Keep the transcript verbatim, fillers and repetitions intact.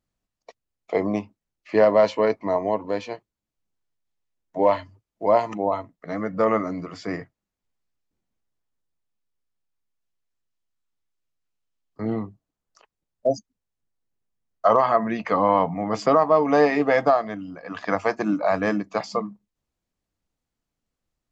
فاهمني؟ فيها بقى شوية معمار باشا. وهم وهم وهم من أيام الدولة الأندلسية. مم. بس أروح أمريكا، أه م- بس أروح بقى ولاية إيه بعيدة عن ال- الخلافات الأهلية اللي بتحصل.